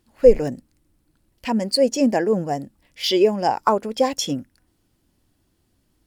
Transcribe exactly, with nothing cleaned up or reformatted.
惠伦。他们最近的论文使用了澳洲家禽。